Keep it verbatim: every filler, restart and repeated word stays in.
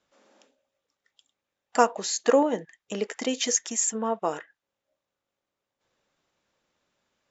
как устроен электрический самовар